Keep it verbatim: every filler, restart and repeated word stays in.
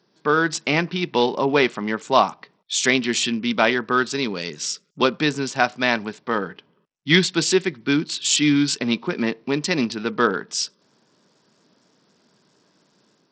birds and people away from your flock. Strangers shouldn't be by your birds anyways. What business hath man with bird? Use specific boots, shoes, and equipment when tending to the birds.